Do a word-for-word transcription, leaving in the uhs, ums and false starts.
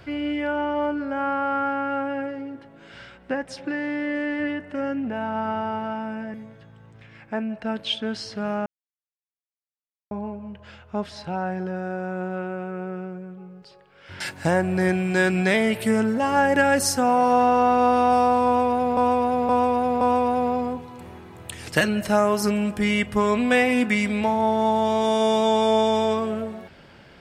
Your light that split the night and touch the sound of silence. And in the naked light I saw ten thousand people, maybe more.